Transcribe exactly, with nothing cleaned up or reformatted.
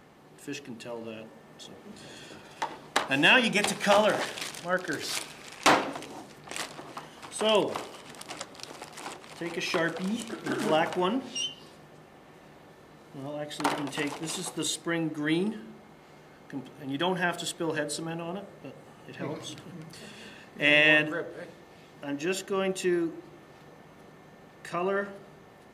Fish can tell that. So. And now you get to color markers. So, take a Sharpie, the black one. Well, actually you can take, this is the spring green. And you don't have to spill head cement on it, but it helps. And I'm just going to color